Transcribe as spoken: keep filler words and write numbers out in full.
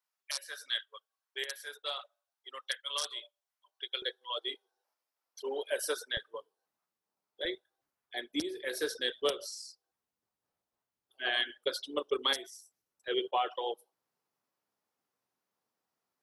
assess network. They assess the you know technology, optical technology through assess network, right? And these assess networks and customer premise have a part of